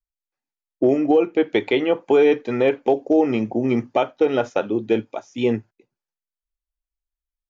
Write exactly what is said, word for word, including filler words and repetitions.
Un golpe pequeño puede tener poco o ningún impacto en la salud del paciente.